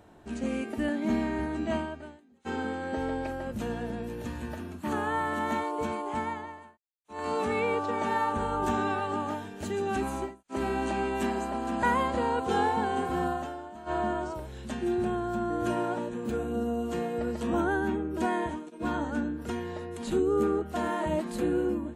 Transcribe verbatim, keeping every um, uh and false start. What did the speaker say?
Take the hand of another, hand in hand, we travel the world to our sisters and our brothers. Love grows one by one, two by two.